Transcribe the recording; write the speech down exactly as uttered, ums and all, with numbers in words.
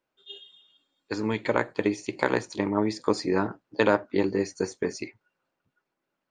Es muy característica la extrema viscosidad de la piel de esta especie.